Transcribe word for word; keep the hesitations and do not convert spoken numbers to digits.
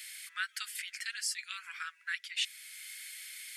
من تا فیلتر سیگار رو هم نکشیدم.